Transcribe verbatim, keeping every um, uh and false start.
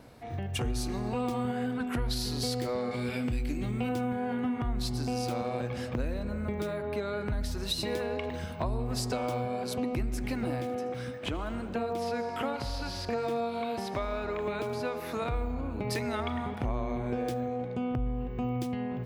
Tracing a line across the sky, making the moon a monster's eye. Laying in the backyard next to the shed, all the stars begin to connect. Join the dots across the sky, spider webs are floating up high.